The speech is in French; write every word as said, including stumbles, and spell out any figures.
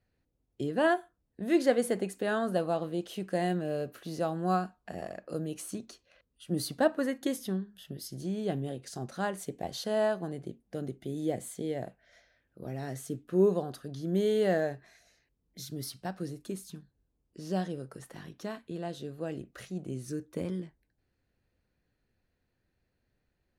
Et bah, vu que j'avais cette expérience d'avoir vécu quand même, heu, plusieurs mois, heu, au Mexique, je me suis pas posé de questions. Je me suis dit: «Amérique centrale, c'est pas cher, on est des dans des pays assez, heu, voilà, assez «pauvres» entre guillemets», heu, je me suis pas posé de questions. J'arrive au Costa Rica et là, je vois les prix des hôtels.